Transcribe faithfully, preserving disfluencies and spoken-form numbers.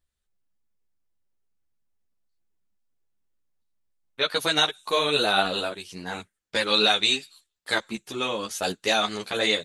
Creo que fue Narco la, la original, pero la vi capítulos salteados, nunca la llegué.